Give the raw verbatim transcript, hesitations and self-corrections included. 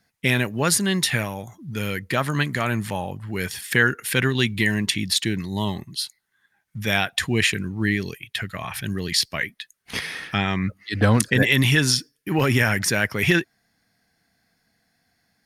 And it wasn't until the government got involved with fair, federally guaranteed student loans that tuition really took off and really spiked. Um, you don't. And, and his, well, yeah, exactly. His,